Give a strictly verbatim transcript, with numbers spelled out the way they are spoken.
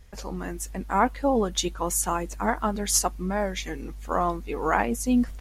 Settlements and archaeological sites are under submersion from the rising